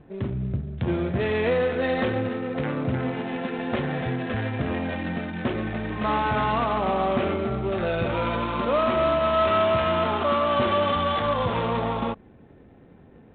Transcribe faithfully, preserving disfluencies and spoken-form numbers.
to heaven. My heart will ever know.